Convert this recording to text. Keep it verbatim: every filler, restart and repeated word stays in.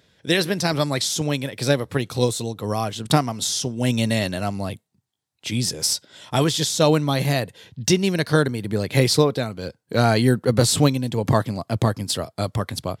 There's been times I'm like swinging it because I have a pretty close little garage. The time I'm swinging in and I'm like, Jesus. I was just so in my head. Didn't even occur to me to be like, hey, slow it down a bit. Uh, you're about swinging into a parking lot, a parking, stro- a parking spot.